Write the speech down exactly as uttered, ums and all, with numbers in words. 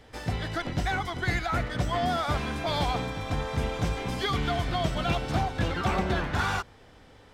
It could never be like it was before. You don't know what I'm talking about.